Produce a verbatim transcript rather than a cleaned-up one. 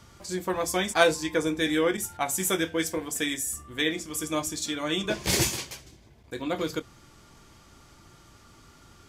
de informações, as dicas anteriores. Assista depois pra vocês verem, se vocês não assistiram ainda. Segunda coisa que eu